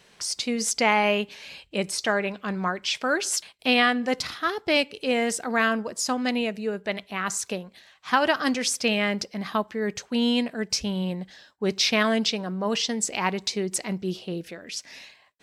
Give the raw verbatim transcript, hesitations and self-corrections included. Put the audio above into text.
Tuesday. It's starting on March first. And the topic is around what so many of you have been asking, how to understand and help your tween or teen with challenging emotions, attitudes, and behaviors.